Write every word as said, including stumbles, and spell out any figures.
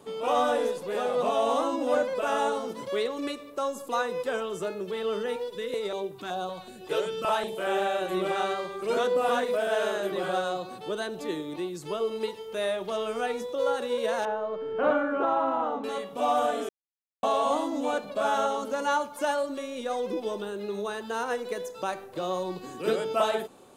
Boys, we're homeward bound. We'll meet those fly girls and we'll ring the old bell. Goodbye, fare thee well, goodbye, fare thee well. With them Judies we'll meet there, we'll raise bloody hell. Hurrah, me boys, homeward bound. And I'll tell me old woman when I get back home. Goodbye.